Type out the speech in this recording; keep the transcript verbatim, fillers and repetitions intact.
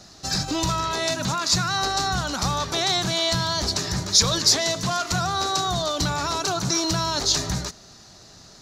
মায়ের ভাষণ হবে রে আজ, চলছে